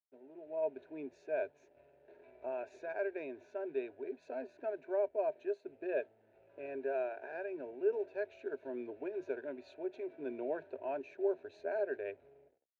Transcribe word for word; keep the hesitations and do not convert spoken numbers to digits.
A little while between sets. Uh, Saturday and Sunday, wave size is going to drop off just a bit, and uh, adding a little texture from the winds that are going to be switching from the north to onshore for Saturday.